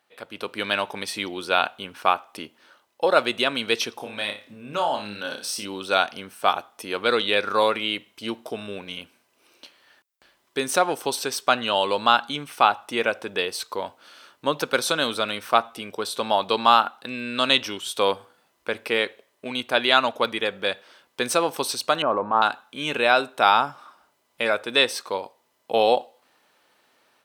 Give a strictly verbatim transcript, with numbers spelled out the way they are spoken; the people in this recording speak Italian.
Capito più o meno come si usa, infatti. Ora vediamo invece come non si usa infatti, ovvero gli errori più comuni. Pensavo fosse spagnolo, ma infatti era tedesco. Molte persone usano infatti in questo modo, ma non è giusto, perché un italiano qua direbbe pensavo fosse spagnolo, ma in realtà era tedesco, o